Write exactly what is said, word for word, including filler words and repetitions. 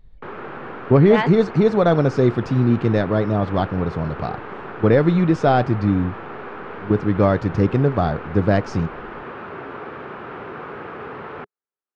Well, here's here's here's what I'm going to say for Team Ekin that right now is rocking with us on the pod. Whatever you decide to do with regard to taking the vi- the vaccine,